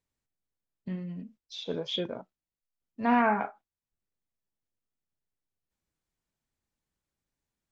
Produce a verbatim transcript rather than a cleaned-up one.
嗯，是的，是的。那